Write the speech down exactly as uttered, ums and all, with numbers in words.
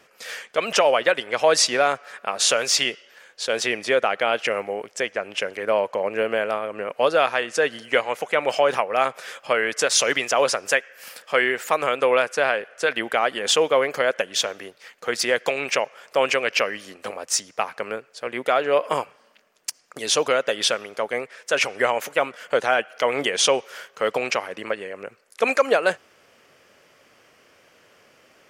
咁作為一年嘅開始啦，啊上次上次唔知道大家仲有冇即係印象記得我講咗咩啦？咁樣我就係即係以約翰福音嘅開頭啦，去即係水變酒嘅神蹟，去分享到咧，即係即係了解耶穌究竟佢喺地上邊佢自己嘅工作當中嘅序言同埋自白咁樣，就了解咗啊耶穌佢喺地上面究竟即係從約翰福音去睇下究竟耶穌佢嘅工作係啲乜嘢咁樣。咁今日咧。